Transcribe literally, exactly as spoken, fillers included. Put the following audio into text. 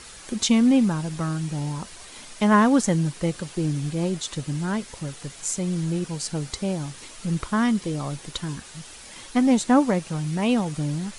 The chimney might have burned out, and I was in the thick of being engaged to the night clerk at the Singing Needles Hotel in Pineville at the time, and there's no regular mail there.